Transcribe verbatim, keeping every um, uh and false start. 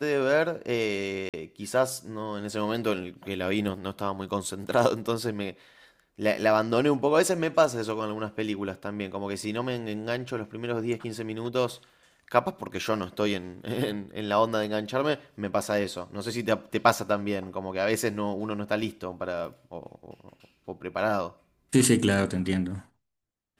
de ver, eh, quizás no en ese momento en el que la vi no, no estaba muy concentrado, entonces me la, la abandoné un poco. A veces me pasa eso con algunas películas también, como que si no me engancho los primeros diez quince minutos, capaz porque yo no estoy en, en, en la onda de engancharme, me pasa eso. No sé si te, te pasa también, como que a veces no, uno no está listo para o, o- o preparado. Sí, sí, claro, te entiendo.